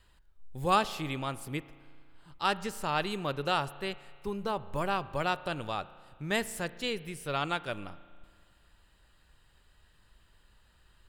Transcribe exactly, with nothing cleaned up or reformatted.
वाह्, श्रीमान स्मिथ, अज्ज सारी मददा आस्तै तुं'दा बड़ा-बड़ा धन्नवाद। में सच्चैं इसदी सराह्‌ना करनां!